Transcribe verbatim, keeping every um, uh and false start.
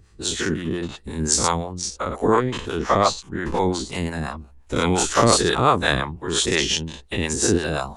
distributed in zones according to the trust reposed in them. The most trusted of them were stationed in Citadel.